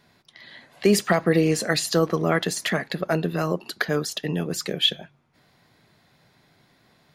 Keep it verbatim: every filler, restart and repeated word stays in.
These properties are still the largest tract of undeveloped coast in Nova Scotia.